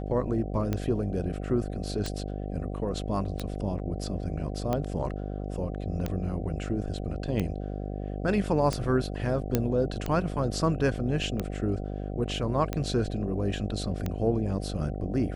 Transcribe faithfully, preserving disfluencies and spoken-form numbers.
partly by the feeling that if truth consists in a correspondence of thought with something outside thought, thought can never know when truth has been attained. Many philosophers have been led to try to find some definition of truth which shall not consist in relation to something wholly outside belief.